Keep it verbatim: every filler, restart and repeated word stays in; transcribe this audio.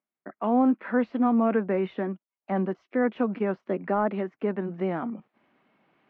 their own personal motivation and the spiritual gifts that God has given them.